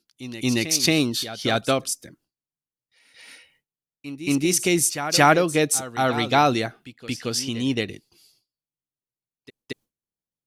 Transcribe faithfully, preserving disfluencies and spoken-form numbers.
In exchange, In exchange he adopts them. In this, In this case, Charo, Charo gets a regalia because, because he needed it.